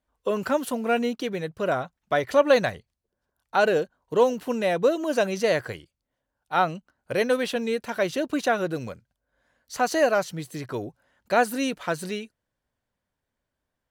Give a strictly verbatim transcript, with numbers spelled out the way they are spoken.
ओंखाम संग्रानि केबिनेटफोरा बायख्लाबलायनाय आरो रं फुन्नायाबो मोजाङै जायाखै। आं रेन'वेशननि थाखायसो फैसा होदोंमोन, सासे राजमिस्त्रीखौ गाज्रि-फाज्रि